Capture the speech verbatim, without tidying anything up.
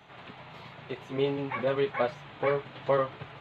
It means very fast for for